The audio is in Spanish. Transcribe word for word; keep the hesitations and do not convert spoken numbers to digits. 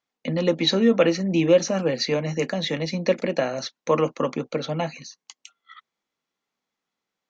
En el episodio aparecen diversas versiones de canciones interpretadas por los propios personajes.